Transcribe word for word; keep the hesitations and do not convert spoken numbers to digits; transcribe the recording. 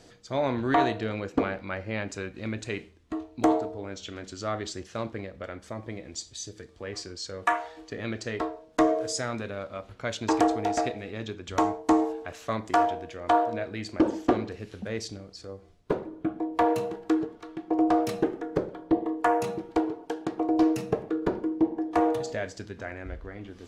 So all I'm really doing with my, my hand to imitate multiple instruments is obviously thumping it, but I'm thumping it in specific places. So to imitate a sound that a, a percussionist gets when he's hitting the edge of the drum, I thump the edge of the drum, and that leaves my thumb to hit the bass note. So just adds to the dynamic range of the